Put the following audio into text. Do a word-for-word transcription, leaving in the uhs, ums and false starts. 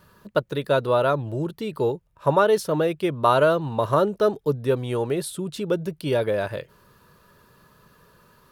पत्रिका द्वारा मूर्ति को हमारे समय के बारह महानतम उद्यमियों में सूचीबद्ध किया गया है।